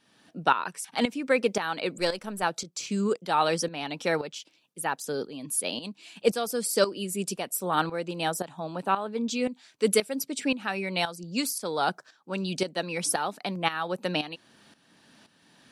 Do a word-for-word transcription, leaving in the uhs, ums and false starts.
box. And if you break it down, it really comes out to two dollars a manicure, which is absolutely insane. It's also so easy to get salon-worthy nails at home with Olive and June. The difference between how your nails used to look when you did them yourself and now with the mani-